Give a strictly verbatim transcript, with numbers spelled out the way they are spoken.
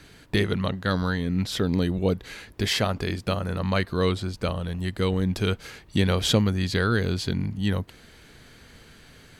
David Montgomery and certainly what DeShante's done and a Mike Rose has done. And you go into, you know, some of these areas and, you know,